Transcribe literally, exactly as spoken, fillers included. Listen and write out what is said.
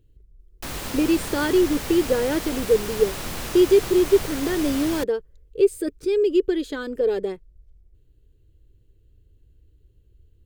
मेरी सारी रुट्टी जाया चली जंदी ऐ की जे फ्रिज ठंडा नेईं होआ दा, एह् सच्चैं मिगी परेशान करा दा ऐ।